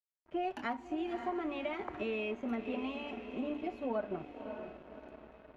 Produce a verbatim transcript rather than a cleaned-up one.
Que así, de esa manera, eh, se mantiene limpio su horno.